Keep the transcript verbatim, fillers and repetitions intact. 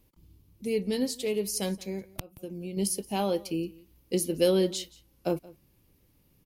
The administrative centre of the municipality is the village of